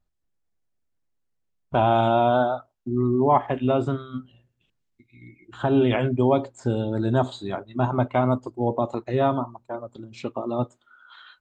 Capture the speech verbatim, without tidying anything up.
فالواحد لازم يخلي عنده وقت لنفسه، يعني مهما كانت ضغوطات الحياة، مهما كانت الانشغالات